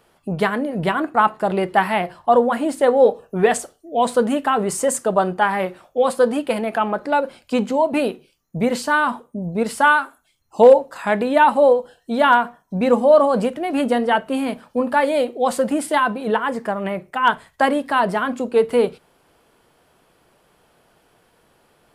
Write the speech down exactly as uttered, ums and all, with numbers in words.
ज्ञान ज्ञान प्राप्त कर लेता है और वहीं से वो वैस औषधि का विशेषज्ञ बनता है। औषधि कहने का मतलब कि जो भी बिरसा बिरसा हो, खड़िया हो या बिरहोर हो, जितने भी जनजाति हैं उनका ये औषधि से आप इलाज करने का तरीका जान चुके थे।